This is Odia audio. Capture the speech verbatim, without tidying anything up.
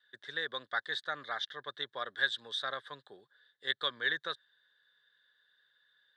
ଥିଲେ ଏବଂ ପାକିସ୍ତାନ ରାଷ୍ଟ୍ରପତି ପରଭେଜ ମୁଶାରଫଙ୍କୁ ଏକ ମିଳିତ